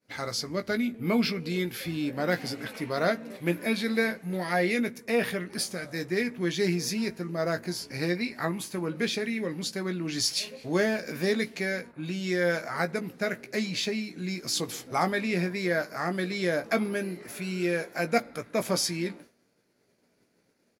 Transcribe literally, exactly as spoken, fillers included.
الحرس الوطني موجودين في مراكز الاختبارات من أجل معاينة آخر الاستعدادات وجاهزية المراكز هذه على المستوى البشري والمستوى اللوجستي، وذلك لعدم ترك أي شيء للصدفة. العملية هذه عملية أمن في أدق التفاصيل.